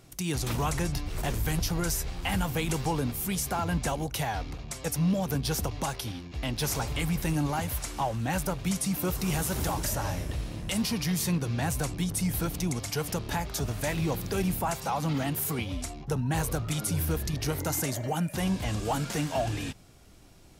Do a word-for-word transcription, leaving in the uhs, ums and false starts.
D is rugged, adventurous, and available in freestyle and double cab. It's more than just a bakkie, and just like everything in life, our Mazda B T fifty has a dark side. Introducing the Mazda B T fifty with Drifter Pack to the value of thirty-five thousand rand free. The Mazda B T fifty Drifter says one thing and one thing only.